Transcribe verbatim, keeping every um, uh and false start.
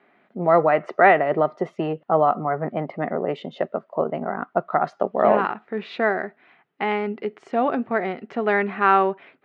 more widespread. I'd love to see a lot more of an intimate relationship of clothing around across the world. Yeah, for sure. And it's so important to learn how